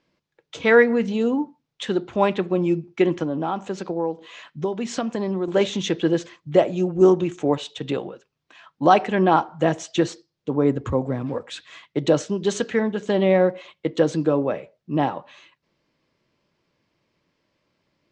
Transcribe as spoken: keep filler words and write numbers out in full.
carry with you to the point of when you get into the non-physical world. There'll be something in relationship to this that you will be forced to deal with. Like it or not, that's just the way the program works. It doesn't disappear into thin air. It doesn't go away. Now,